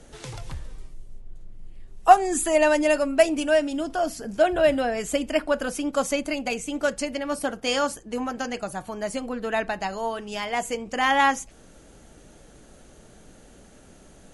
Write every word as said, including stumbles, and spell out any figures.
once de la mañana con veintinueve minutos, dos nueve nueve, seis tres cuatro cinco, seis tres cinco. Che, tenemos sorteos de un montón de cosas. Fundación Cultural Patagonia, las entradas